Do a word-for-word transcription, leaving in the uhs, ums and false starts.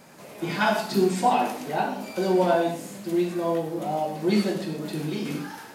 We have to fight, yeah? Otherwise, there is no uh, reason to, to leave.